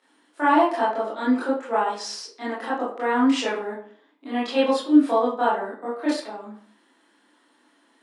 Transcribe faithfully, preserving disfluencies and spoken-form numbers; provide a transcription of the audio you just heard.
Fry a cup of uncooked rice and a cup of brown sugar in a tablespoonful of butter or Crisco.